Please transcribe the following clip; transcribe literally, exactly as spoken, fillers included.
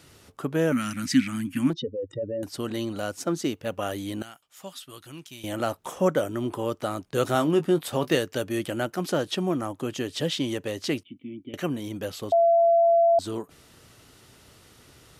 Kubera Ransi Rangyong Chebe Teben Soling La Samsi Peba Yina, Volkswagen Ki La Koda Numko Tan, Deka Ngupin Tsode W Jana Kamsa Chimona Gojo Chashin Yebe Chek Jidun Yakamni Imbeso Zur.